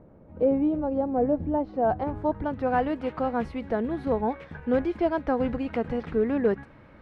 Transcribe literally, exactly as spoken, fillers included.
Et oui, Mariam, le flash info plantera le décor. Ensuite, nous aurons nos différentes rubriques telles que le lot